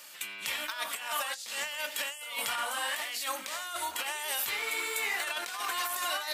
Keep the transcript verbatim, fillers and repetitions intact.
I got that champagne and your bubble bath.